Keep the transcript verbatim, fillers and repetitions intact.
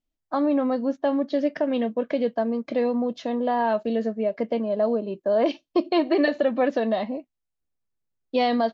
A mí no me gusta mucho ese camino porque yo también creo mucho en la filosofía que tenía el abuelito de, de nuestro personaje. Y además